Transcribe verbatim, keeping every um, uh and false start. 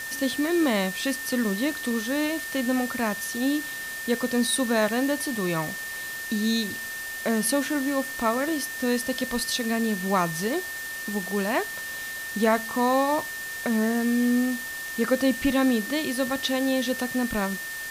Jesteśmy my, wszyscy ludzie, którzy w tej demokracji jako ten suweren decydują. I social view of power jest, to jest takie postrzeganie władzy w ogóle jako, um, jako tej piramidy i zobaczenie, że tak naprawdę